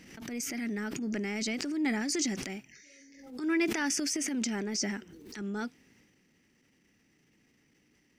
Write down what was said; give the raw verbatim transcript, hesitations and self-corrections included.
पर इस तरह नाक मुँह बनाया जाए तो वो नाराज़ हो जाता है। उन्होंने तासुफ से समझाना चाहा, अम्मा